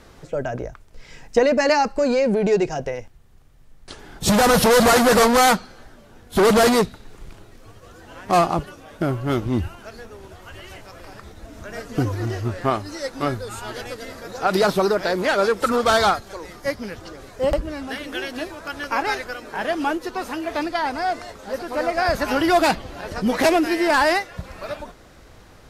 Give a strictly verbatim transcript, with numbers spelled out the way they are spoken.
लौटा दिया। चलिए पहले आपको ये वीडियो दिखाते हैं। सीधा मैं सुबोध भाई से कहूंगा, सुबोध भाई जी हाँ आप हाँ हाँ हाँ अब यार स्वागत टाइम नहीं है, उत्तर मिल पाएगा। एक मिनट एक मिनट अरे अरे मंच तो संगठन का है ना, ये तो चलेगा, ऐसे थोड़ी होगा। मुख्यमंत्री जी आए